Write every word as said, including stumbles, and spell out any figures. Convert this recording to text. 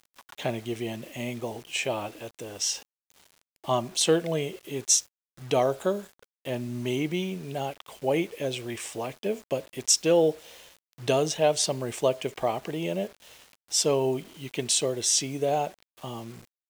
kind of give you an angled shot at this. Um, certainly it's darker and maybe not quite as reflective, but it still does have some reflective property in it. So you can sort of see that. Um,